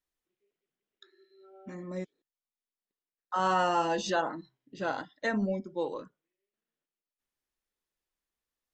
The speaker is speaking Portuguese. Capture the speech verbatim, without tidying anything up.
né? Mas, ah, já, já. É muito boa.